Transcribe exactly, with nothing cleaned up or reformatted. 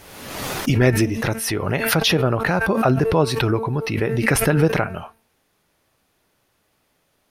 I mezzi di trazione facevano capo al deposito locomotive di Castelvetrano.